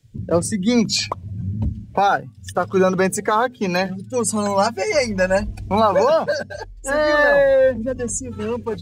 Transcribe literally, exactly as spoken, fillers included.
É o seguinte, pai, você tá cuidando bem desse carro aqui, né? Eu tô, só não lavei ainda, né? Não lavou? Você é... viu, Léo? Já desci rampa